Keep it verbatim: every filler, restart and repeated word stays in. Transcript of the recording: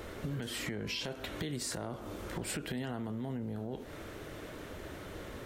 Monsieur Jacques Pélissard, pour soutenir l'amendement numéro